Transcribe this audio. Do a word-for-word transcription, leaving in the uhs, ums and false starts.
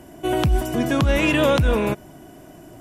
with the weight of the